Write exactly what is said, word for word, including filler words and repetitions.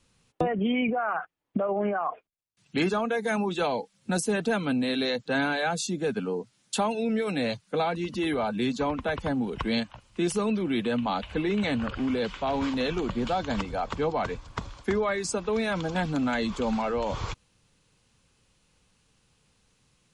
ကြီးကသုံးယောက်လေကြောင်းတိုက်ခိုက်မှုကြောင့်နှစ်ဆယ်ထက်မနည်းလဲဒဏ်ရာရရှိခဲ့တယ်လို့ချောင်းဦးမြို့နယ်ကလားကြီးကျေးရွာလေကြောင်းတိုက်ခိုက်မှုအတွင်းသေဆုံးသူတွေထဲမှာကလေးငယ်နှစ်ဦးလည်းပါဝင်တယ်လို့ဒေသခံတွေကပြောပါတယ်ဖေဖော်ဝါရီလ ၁၃ ရက်မနက်နှစ်နာရီကျော်မှာတော့